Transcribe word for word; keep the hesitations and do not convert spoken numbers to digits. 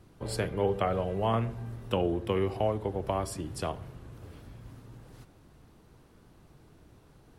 石澳大浪灣道對開嗰個巴士站。